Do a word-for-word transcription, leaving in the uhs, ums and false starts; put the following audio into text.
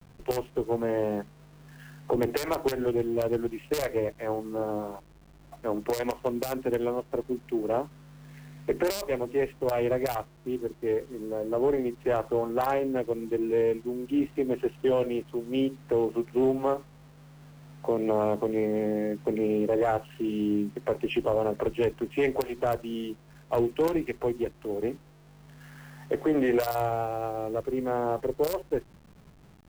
posto come, come tema quello del, dell'Odissea, che è un, è un poema fondante della nostra cultura, e però abbiamo chiesto ai ragazzi, perché il lavoro è iniziato online con delle lunghissime sessioni su Meet o su Zoom con, con, i, con i ragazzi che partecipavano al progetto, sia in qualità di autori che poi di attori. E quindi la, la prima proposta è